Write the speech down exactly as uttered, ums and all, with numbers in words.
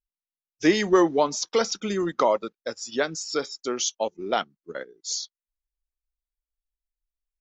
They were once classically regarded as the ancestors of lampreys.